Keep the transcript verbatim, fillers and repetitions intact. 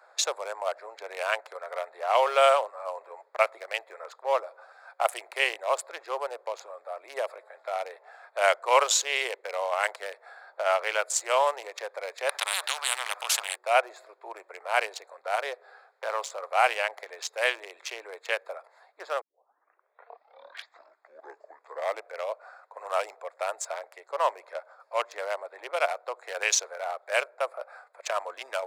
Adesso vorremmo aggiungere anche una grande aula, una, un, praticamente una scuola, affinché i nostri giovani possano andare lì a frequentare eh, corsi e però anche eh, relazioni, eccetera, eccetera, dove hanno la possibilità di strutture primarie e secondarie per osservare anche le stelle, il cielo, eccetera. Io sono struttura culturale però con una importanza anche economica. Oggi abbiamo deliberato che adesso verrà aperta, facciamo l'inaugurazione